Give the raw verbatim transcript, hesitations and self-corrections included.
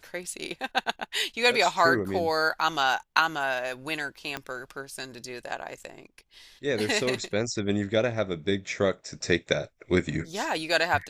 crazy. You gotta be a That's true. I mean, hardcore, I'm a I'm a winter camper person to do that, I think. yeah, they're so expensive, and you've got to have a big truck to take that with you. Yeah, you gotta have